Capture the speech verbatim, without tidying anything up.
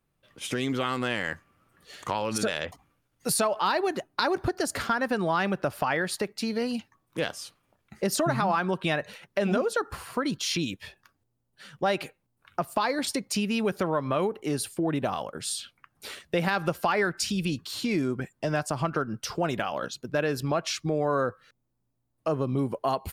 Streams on there. Call it a so, day. So I would I would put this kind of in line with the Fire Stick T V. Yes. It's sort of mm-hmm. how I'm looking at it. And mm-hmm. those are pretty cheap. Like a Fire Stick T V with the remote is forty dollars. They have the Fire T V Cube, and that's one hundred twenty dollars. But that is much more of a move up